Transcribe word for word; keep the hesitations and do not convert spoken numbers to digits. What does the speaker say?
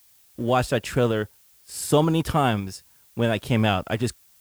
watched that trailer so many times when I came out. I just